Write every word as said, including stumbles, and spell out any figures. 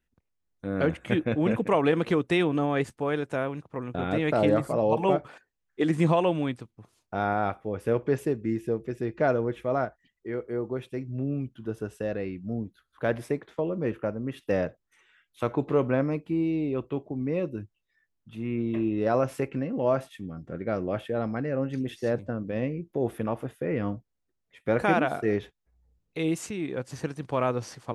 Eu Ah, acho que o único problema que eu tenho, não é spoiler, tá? O único problema que eu ah, tenho é tá. que Eu ia eles falar, enrolam, opa. eles enrolam muito, pô. Ah, pô, isso aí eu percebi, isso aí eu percebi. Cara, eu vou te falar, eu, eu gostei muito dessa série aí, muito. Por causa disso aí que tu falou mesmo, por causa do mistério. Só que o problema é que eu tô com medo de ela ser que nem Lost, mano, tá ligado? Lost era maneirão de mistério Sim. também e, pô, o final foi feião. Espero que não Cara, seja. esse, a terceira temporada se